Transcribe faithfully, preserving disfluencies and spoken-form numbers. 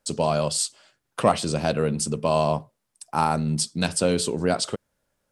Ceballos crashes a header into the bar, and Neto sort of reacts quickly.